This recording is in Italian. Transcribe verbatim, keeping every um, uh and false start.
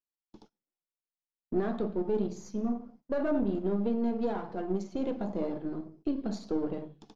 Nato poverissimo, da bambino venne avviato al mestiere paterno, il pastore.